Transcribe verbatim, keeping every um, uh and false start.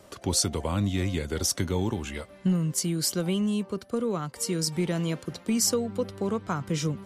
posedovanje jedrskega orožja. Nuncij v Sloveniji podporil akcijo zbiranja podpisov v podporo papežu.